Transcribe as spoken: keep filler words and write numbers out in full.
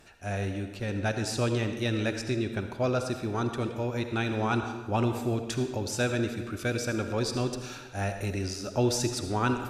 Uh, you can, that is Sonia and Ian Lexton. You can call us if you want to on oh eight nine one, one oh four, two oh seven. If you prefer to send a voice note, uh, it is oh six one,